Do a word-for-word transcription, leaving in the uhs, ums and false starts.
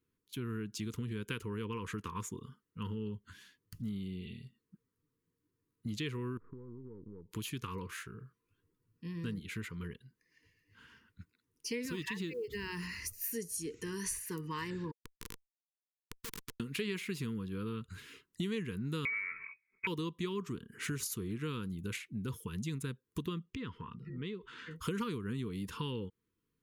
就是几个同学带头要把老师打死，然后你你这时候说如果我不去打老师，嗯，那你是什么人？其实所以这些自己的 survival， 这些事情我觉得，因为人的道德标准是随着你的你的环境在不断变化的，没有很少有人有一套